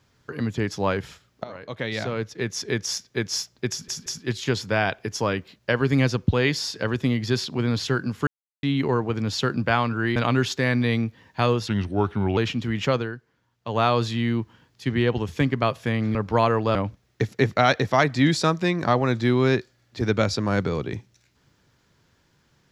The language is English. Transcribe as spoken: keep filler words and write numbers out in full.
imitates life. Oh, right. Okay, yeah. So it's it's it's it's it's it's it's just that. It's like everything has a place, everything exists within a certain frequency or within a certain boundary, and understanding how those things work in relation to each other allows you to be able to think about things on a broader level. If if I if I do something, I want to do it to the best of my ability.